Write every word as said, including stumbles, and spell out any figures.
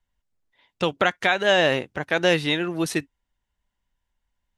Então, para cada, para cada gênero, você